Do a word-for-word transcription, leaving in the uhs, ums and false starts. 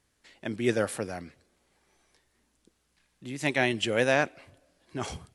and be there for them. Do you think I enjoy that? No.